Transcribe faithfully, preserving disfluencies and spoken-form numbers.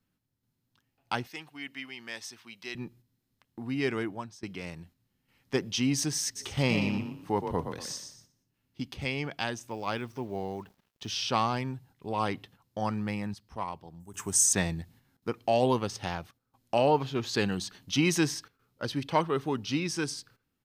I think we would be remiss if we didn't reiterate once again that Jesus came for a purpose. He came as the light of the world to shine light on man's problem, which was sin, that all of us have. All of us are sinners. Jesus, as we've talked about before, Jesus